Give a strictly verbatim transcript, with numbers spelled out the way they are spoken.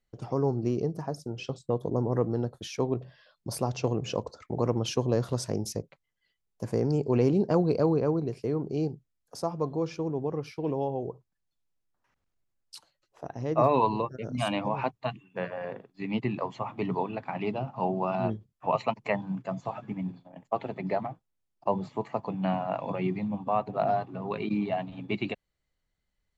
فاتحه لهم ليه؟ انت حاسس ان الشخص دوت والله مقرب منك في الشغل، مصلحة شغل مش اكتر، مجرد ما الشغل هيخلص هينساك. انت فاهمني؟ قليلين قوي قوي قوي اللي تلاقيهم ايه، صاحبك جوه الشغل وبره الشغل هو هو. فهادي اه والله يا فكرة ابني، يعني هو اه. حتى ال- زميلي او صاحبي اللي بقول لك عليه ده، هو مم. هو اصلا كان كان صاحبي من من فتره الجامعه، او بالصدفه كنا قريبين من بعض بقى، اللي هو ايه يعني بيتي